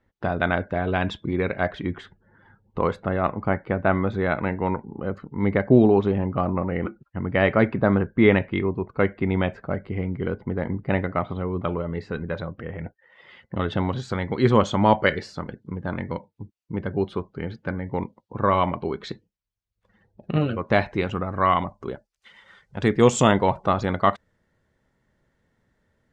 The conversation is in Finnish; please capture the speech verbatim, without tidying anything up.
täältä näyttää Landspeeder X yksitoista ja kaikkea tämmöisiä, niin kun, mikä kuuluu siihen kanoniin ja mikä ei. Kaikki tämmöiset pienetkin jutut, kaikki nimet, kaikki henkilöt, miten, kenen kanssa se on jutellut ja missä, mitä se on tehnyt. Ne oli semmoisissa niin kuin isoissa mapeissa, mitä, niin kuin, mitä kutsuttiin sitten niin kuin raamatuiksi. Mm. Niin kuin Tähtien sodan raamattuja. Ja sitten jossain kohtaa siinä kaksi